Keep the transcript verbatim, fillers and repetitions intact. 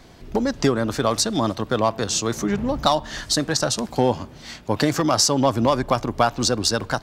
Cometeu, né, no final de semana, atropelou uma pessoa e fugiu do local sem prestar socorro. Qualquer informação, nove nove quatro quatro zero zero um quatro.